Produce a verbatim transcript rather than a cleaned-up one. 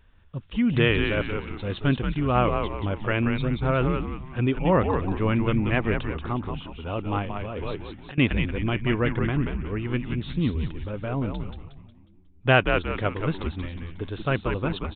A few days afterwards, I spent a few hours with my friends in Paralis, and the Oracle enjoined them never to accomplish without my advice anything that might be recommended or even insinuated by Valentine. That was the Kabbalistic name, the disciple of Esquus.